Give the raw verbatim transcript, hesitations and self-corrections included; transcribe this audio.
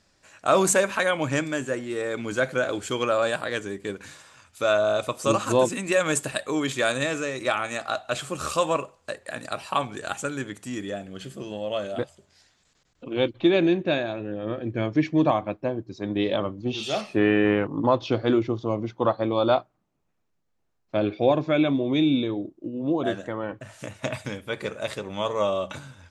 او سايب حاجه مهمه زي مذاكره او شغل او اي حاجه زي كده. ف... فبصراحه بالظبط. تسعين دقيقه ما يستحقوش يعني، هي زي يعني أ- اشوف الخبر يعني ارحم لي، احسن لي بكتير يعني، واشوف اللي ورايا احسن. غير كده ان انت يعني انت ما فيش متعه خدتها في ال تسعين دقيقه، ما فيش بالظبط. ماتش حلو شفته، ما فيش كره حلوه، لا. فالحوار فعلا ممل و- ومقرف انا كمان. انا فاكر اخر مره